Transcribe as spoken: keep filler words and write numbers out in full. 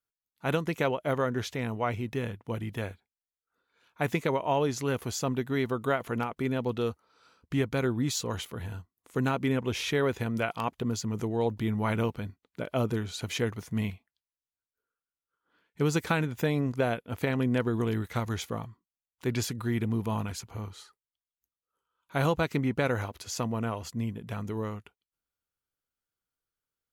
I don't think I will ever understand why he did what he did. I think I will always live with some degree of regret for not being able to be a better resource for him, for not being able to share with him that optimism of the world being wide open that others have shared with me. It was the kind of thing that a family never really recovers from. They just agree to move on, I suppose. I hope I can be better help to someone else needing it down the road.